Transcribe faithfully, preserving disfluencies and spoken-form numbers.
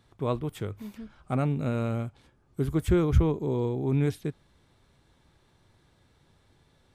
актуалдуу чөй. Анан өзгөчө ошо университет